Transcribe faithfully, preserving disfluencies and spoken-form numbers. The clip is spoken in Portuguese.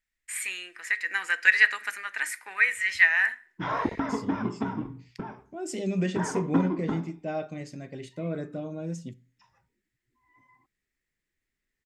Sim, com certeza. Não, os atores já estão fazendo outras coisas já. Sim, sim. Mas assim, não deixa de ser bom, né? Porque a gente tá conhecendo aquela história e tal, mas assim,